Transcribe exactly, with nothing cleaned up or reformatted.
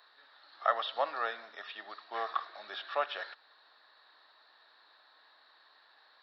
I was wondering if you would work on this project.